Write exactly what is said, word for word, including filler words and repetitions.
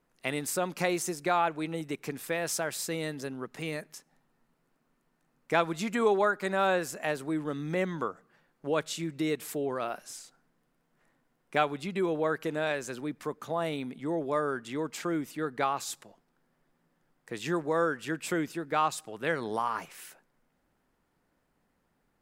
And in some cases, God, we need to confess our sins and repent. God, would you do a work in us as we remember what you did for us? God, would you do a work in us as we proclaim your words, your truth, your gospel? Because your words, your truth, your gospel, they're life.